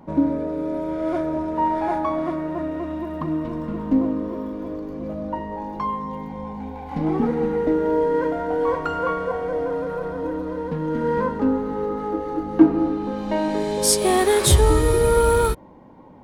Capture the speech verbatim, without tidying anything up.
写得出